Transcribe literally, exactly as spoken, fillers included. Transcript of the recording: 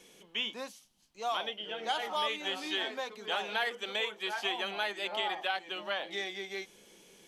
beat. This, yo, my nigga Young Nice made this shit. Young Nice to make this shit. Young Nice, aka the Doctor Rap. Yeah, yeah, yeah.